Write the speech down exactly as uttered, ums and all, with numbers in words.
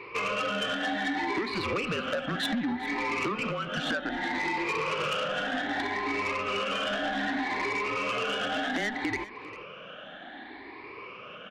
This is Weymouth at Brooks Field, thirty-one to seven. And it